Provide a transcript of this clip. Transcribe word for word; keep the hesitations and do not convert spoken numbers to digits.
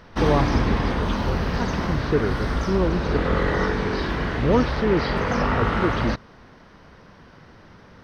philosophy, you have to consider the pluralistic more seriously than hitherto